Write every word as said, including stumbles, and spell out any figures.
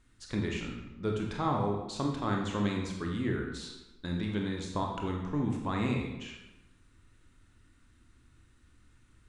condition, the tutao sometimes remains for years and even is thought to improve by age.